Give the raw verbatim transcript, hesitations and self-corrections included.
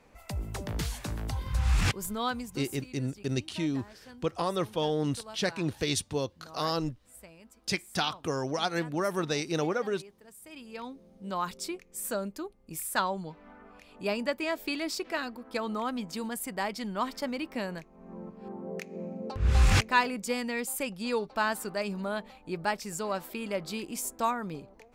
in, in, in the queue, but on their phones, checking Facebook, on TikTok, or wherever they, you know, whatever it is. Seriam Norte, Santo e Salmo. E ainda tem a filha Chicago, que é o nome de uma cidade norte-americana. Kylie Jenner seguiu o passo da irmã e batizou a filha de Stormy.